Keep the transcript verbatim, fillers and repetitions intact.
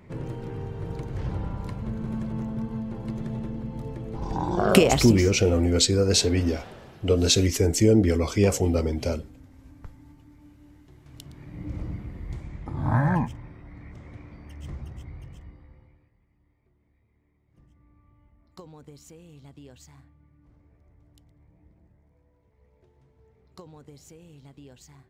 Estudios en la Universidad de Sevilla, donde se licenció en Biología Fundamental. Como desee la diosa. Como desee la diosa.